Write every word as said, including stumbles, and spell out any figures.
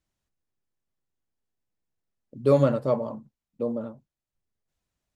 دومنا طبعا. دومنا.